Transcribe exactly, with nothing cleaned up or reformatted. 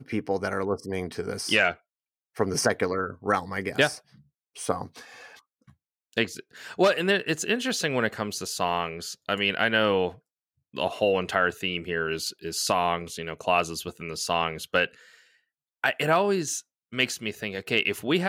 people that are listening to this. Yeah. From the secular realm, I guess. Yeah. So. Well, and then it's interesting when it comes to songs. I mean, I know the whole entire theme here is is songs, you know, clauses within the songs, but I, it always makes me think, okay, if we